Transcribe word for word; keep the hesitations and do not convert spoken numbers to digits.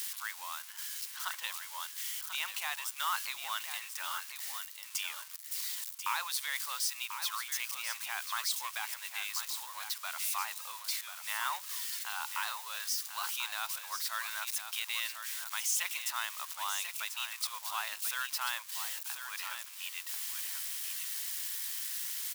everyone, not everyone, the MCAT is not a one and done deal. I was very close to needing to retake the MCAT. My score back in the day is equivalent to about a five oh two now. Uh, I was lucky enough and worked hard enough to get in my second time applying. If I needed to apply a third time, I would have needed